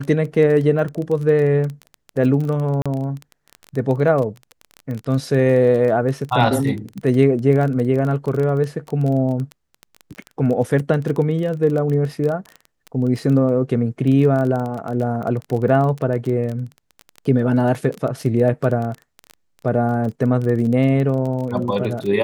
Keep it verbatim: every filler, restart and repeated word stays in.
tienen que llenar cupos de, de alumnos de posgrado. Entonces, a veces Ah, también sí. te lleg- llegan, me llegan al correo a veces como, como oferta, entre comillas, de la universidad, como diciendo que me inscriba a, la- a la- a los posgrados para que, que me van a dar fe- facilidades para, para temas de dinero Para y poder para,